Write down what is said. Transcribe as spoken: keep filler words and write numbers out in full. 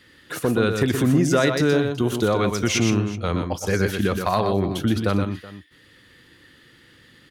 Von der Telefonie-Seite durfte er aber inzwischen ähm, auch sehr, sehr viel Erfahrung natürlich dann